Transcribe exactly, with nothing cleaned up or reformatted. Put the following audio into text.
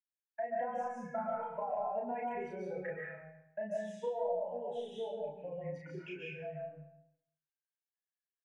And as his battle fire, the night was overcome, and storm all sort upon his glittering helm.